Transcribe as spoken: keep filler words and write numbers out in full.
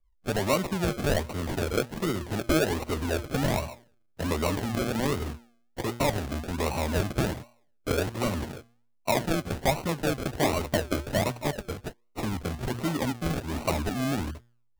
Comandante del Parque war opgetreden van de oorlog der laatste maand. Comandante van Meulen, voor de avond van de Hamilton. Oorlog. Avond de partner van de paard op de paard op. Toen ten voeten aan de invloed aan de immuun.